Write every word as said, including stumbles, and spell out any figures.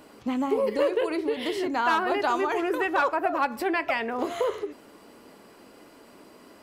না না একদমই পুরুষ বিদ্বেষী না, বাট আমার পুরুষদের কথা ভাবছো না কেন?